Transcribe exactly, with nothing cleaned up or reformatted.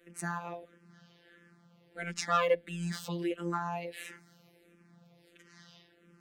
It's out. We're gonna try to be fully alive.